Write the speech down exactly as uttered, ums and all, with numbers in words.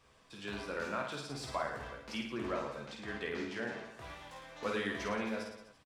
Messages that are not just inspiring, but deeply relevant to your daily journey. Whether you're joining us